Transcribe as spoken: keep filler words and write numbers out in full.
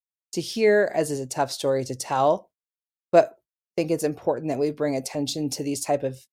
to hear, as is a tough story to tell, but I think it's important that we bring attention to these type of